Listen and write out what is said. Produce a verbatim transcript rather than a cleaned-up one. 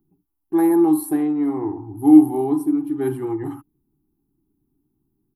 Pleno, sênior, vovô, se não tiver júnior.